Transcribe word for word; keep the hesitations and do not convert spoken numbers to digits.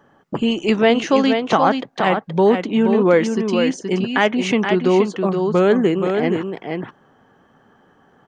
He eventually taught at both universities in addition to those of Berlin and